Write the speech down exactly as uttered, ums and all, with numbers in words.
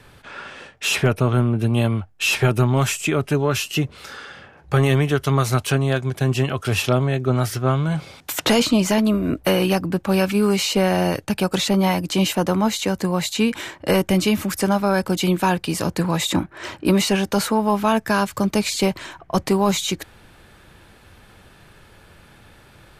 Światowym Dniem Świadomości Otyłości. Pani Emilio, to ma znaczenie, jak my ten dzień określamy, jak go nazywamy? Wcześniej, zanim jakby pojawiły się takie określenia jak Dzień Świadomości Otyłości, ten dzień funkcjonował jako dzień walki z otyłością. I myślę, że to słowo walka w kontekście otyłości,